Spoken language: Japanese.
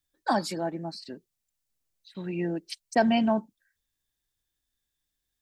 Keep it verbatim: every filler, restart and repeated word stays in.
どんな味があります？そういうちっちゃめの